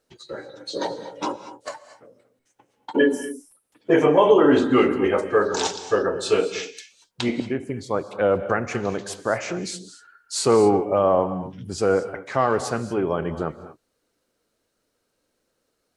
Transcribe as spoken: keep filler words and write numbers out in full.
So if, if a modeler is good, we have program, program search. You can do things like uh, branching on expressions. So um, there's a, a car assembly line example.